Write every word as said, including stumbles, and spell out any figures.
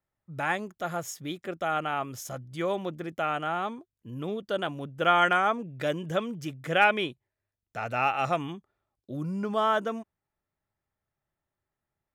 ब्याङ्क्तः स्वीकृतानां सद्यो मुद्रितानां नूतनमुद्राणां गन्धं जिघ्रामि तदा अहम् उन्मादम्